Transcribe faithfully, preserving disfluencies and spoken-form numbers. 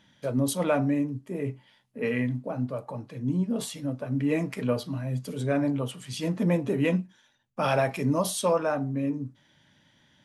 O sea, no solamente eh, en cuanto a contenidos, sino también que los maestros ganen lo suficientemente bien para que no solamente